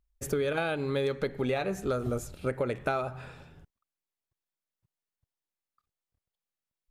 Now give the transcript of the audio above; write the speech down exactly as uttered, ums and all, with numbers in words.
estuvieran medio peculiares, las, las recolectaba.